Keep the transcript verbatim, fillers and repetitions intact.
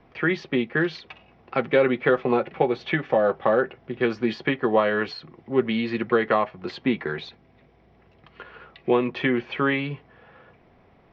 three speakers. I've got to be careful not to pull this too far apart because these speaker wires would be easy to break off of the speakers. One, two, three,